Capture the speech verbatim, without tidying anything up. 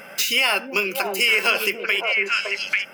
เชี่ยมึงสักทีเถอะสิบปี